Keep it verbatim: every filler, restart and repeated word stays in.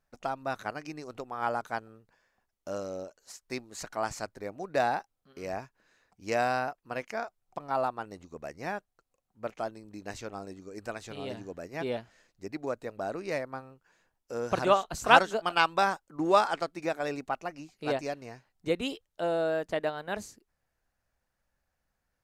bertambah karena gini, untuk mengalahkan uh, tim sekelas Satria Muda hmm. ya, ya mereka pengalamannya juga banyak, bertanding di nasionalnya juga, internasionalnya iya. juga banyak. Iya. Jadi buat yang baru ya emang uh, harus, harus menambah dua atau tiga kali lipat lagi iya. latihannya. Jadi uh, cadanganers